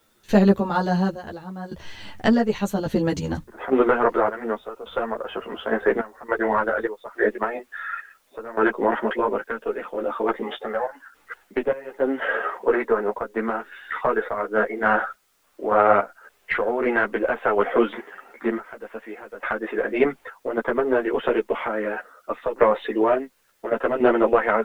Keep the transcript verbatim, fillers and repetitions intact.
فعلكم على هذا العمل الذي حصل في المدينة. الحمد لله رب العالمين، والصلاة والسلام على أشرف المرسلين سيدنا محمد وعلى آله وصحبه أجمعين. السلام عليكم ورحمة الله وبركاته الإخوة والأخوات المستمعون. بداية أريد أن أقدم خالص عزائنا وشعورنا بالأسى والحزن لما حدث في هذا الحادث الأليم، ونتمنى لأسر الضحايا الصبر والسلوان، ونتمنى من الله عز